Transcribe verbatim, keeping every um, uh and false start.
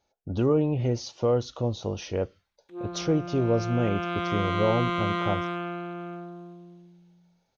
During his first consulship, a treaty was made between Rome and Carthage.